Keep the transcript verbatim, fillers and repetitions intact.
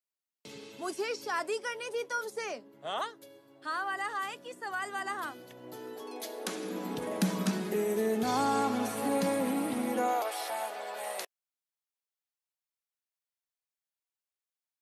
मुझे शादी करनी थी तुमसे। हाँ हाँ वाला हाँ है कि सवाल वाला हाँ? तेरे नाम से ही रोशन